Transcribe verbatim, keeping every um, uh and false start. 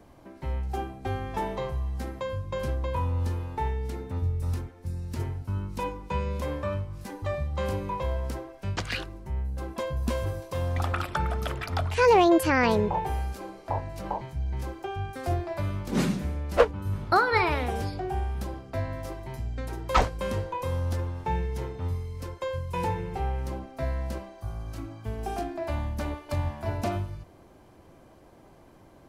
Coloring time. Orange.